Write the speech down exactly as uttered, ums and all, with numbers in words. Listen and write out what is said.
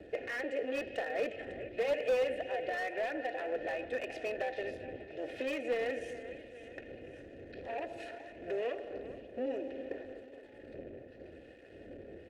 And neap tide, there is a diagram that I would like to explain, that is the phases of the moon.